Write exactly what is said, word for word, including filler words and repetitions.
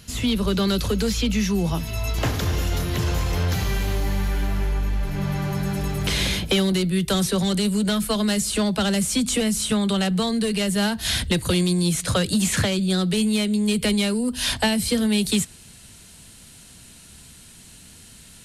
Suivre dans notre dossier du jour. Et on débute hein, ce rendez-vous d'information par la situation dans la bande de Gaza. Le Premier ministre israélien Benjamin Netanyahou a affirmé qu'il